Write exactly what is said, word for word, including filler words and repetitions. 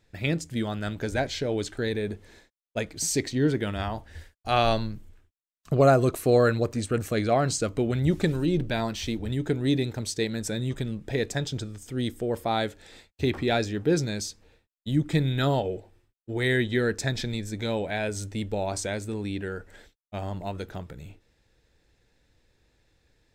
enhanced view on them because that show was created like six years ago now. Um, what I look for and what these red flags are and stuff. But when you can read balance sheet, when you can read income statements, and you can pay attention to the three, four, five K P Is of your business, you can know where your attention needs to go as the boss, as the leader um, of the company.